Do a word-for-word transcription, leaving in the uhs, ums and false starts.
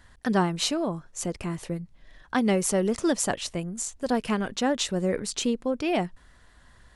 "And I am sure," said Catherine, "I know so little of such things that I cannot judge whether it was cheap or dear."